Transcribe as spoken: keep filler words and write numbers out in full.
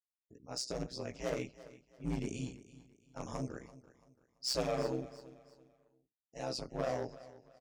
my stomach was like, hey, you need to eat. I'm hungry. So I was like, well,